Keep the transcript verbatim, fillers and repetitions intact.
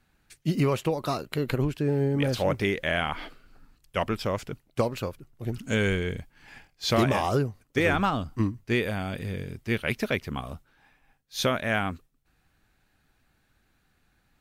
I, i hvor stor grad? Kan, kan du huske det, Madsen? Jeg tror, det er dobbelt så ofte. Dobbelt så ofte, okay. Øh, så det er meget jo. Det er meget. Mm. Det, er, øh, det er rigtig, rigtig meget. Så er